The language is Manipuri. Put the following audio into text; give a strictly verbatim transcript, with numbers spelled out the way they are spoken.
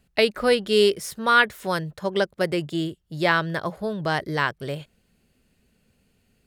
ꯑꯩꯈꯣꯏꯒꯤ ꯁ꯭ꯃꯥꯔꯠꯐꯣꯟ ꯊꯣꯛꯂꯛꯄꯗꯒꯤ ꯌꯥꯝꯅ ꯑꯍꯣꯡꯕ ꯂꯥꯛꯂꯦ꯫